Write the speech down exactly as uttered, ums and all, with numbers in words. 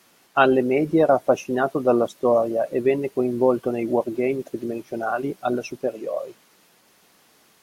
Alle medie era affascinato dalla storia e venne coinvolto nei wargame tridimensionali alle superiori.